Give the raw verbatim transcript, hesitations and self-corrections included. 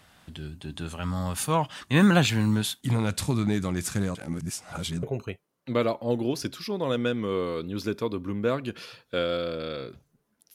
de, de, de vraiment fort. Et même là, je me... Il en a trop donné dans les trailers. Ah, j'ai compris. Bah alors, en gros, c'est toujours dans la même euh, newsletter de Bloomberg. Euh,